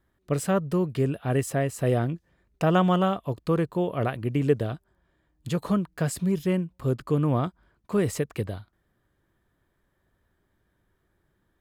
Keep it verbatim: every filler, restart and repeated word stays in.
ᱯᱨᱟᱥᱟᱫᱽ ᱫᱚ ᱜᱮᱞᱟᱨᱮᱥᱟᱭ ᱥᱟᱭᱟᱝ ᱛᱟᱞᱟᱢᱟᱞᱟ ᱚᱠᱛᱚ ᱨᱮᱠᱚ ᱟᱲᱟᱜ ᱜᱤᱰᱤ ᱞᱮᱫᱟ, ᱡᱚᱠᱷᱚᱱ ᱠᱟᱥᱢᱤᱨ ᱨᱮᱱ ᱯᱷᱟᱹᱫ ᱠᱚ ᱱᱚᱣᱟ ᱠᱚ ᱮᱥᱮᱫ ᱠᱮᱫᱟ ᱾